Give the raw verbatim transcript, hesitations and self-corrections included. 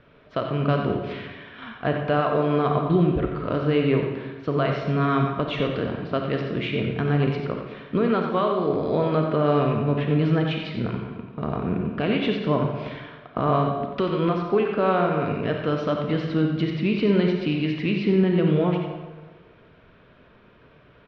двадцатом году. Это он, Bloomberg, заявил, ссылаясь на подсчеты соответствующих аналитиков. Ну и назвал он это, в общем, незначительным количеством. То, насколько это соответствует действительности и действительно ли может